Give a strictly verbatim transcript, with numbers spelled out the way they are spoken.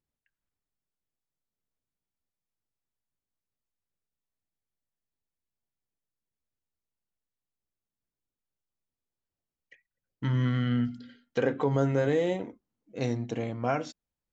Mm, te recomendaré entre marzo